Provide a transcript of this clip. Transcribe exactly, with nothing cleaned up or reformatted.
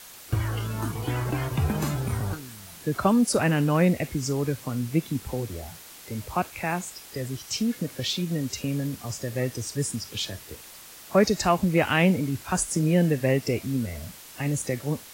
Willkommen zu einer neuen Episode von Wikipedia, dem Podcast, der sich tief mit verschiedenen Themen aus der Welt des Wissens beschäftigt. Heute tauchen wir ein in die faszinierende Welt der E-Mail, eines der Grund-